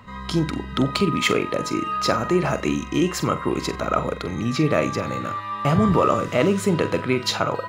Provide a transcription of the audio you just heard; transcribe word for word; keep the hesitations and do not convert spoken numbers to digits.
কিন্তু দুঃখের বিষয় এটা যে যাদের হাতেই এক্স মার্ক রয়েছে তারা হয়তো নিজেরাই জানে না। এমন বলা হয় আলেকজান্ডার দ্য গ্রেট ছাড়াও